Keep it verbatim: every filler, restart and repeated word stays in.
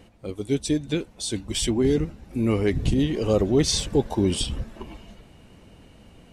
Bdu-tt-id seg uswir n uheggi ɣer wis ukkuẓ.